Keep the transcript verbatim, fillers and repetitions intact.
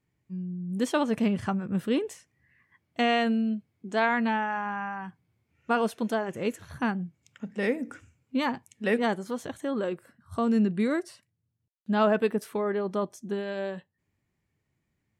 Dus daar was ik heen gegaan met mijn vriend. En daarna waren we spontaan uit eten gegaan. Wat leuk. Ja, leuk. Ja, dat was echt heel leuk. Gewoon in de buurt. Nou heb ik het voordeel dat de